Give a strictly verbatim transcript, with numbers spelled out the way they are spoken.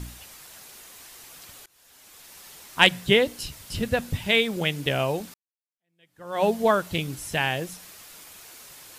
I get to the pay window, and the girl working says,